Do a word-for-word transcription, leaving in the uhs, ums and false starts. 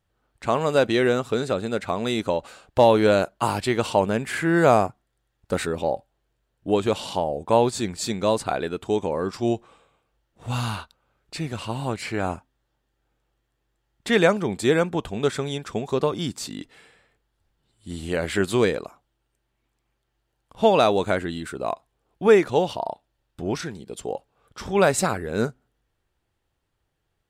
常常在别人很小心地尝了一口，抱怨啊这个好难吃啊的时候，我却好高兴，兴高采烈地脱口而出，哇，这个好好吃啊。这两种截然不同的声音重合到一起，也是醉了。后来我开始意识到，胃口好不是你的错，出来吓人